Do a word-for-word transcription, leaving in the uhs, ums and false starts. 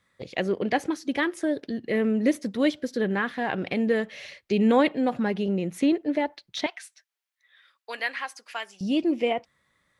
Also, und das machst du die ganze L ähm, Liste durch, bis du dann nachher am Ende den neunten noch mal gegen den zehnten Wert checkst. Und dann hast du quasi jeden Wert